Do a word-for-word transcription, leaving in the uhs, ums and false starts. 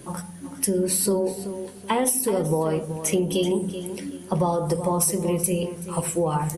to so as to avoid thinking about the possibility of war.